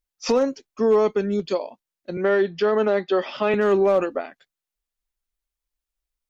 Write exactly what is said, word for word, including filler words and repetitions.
Flint grew up in Utah and married German actor Heiner Lauterbach.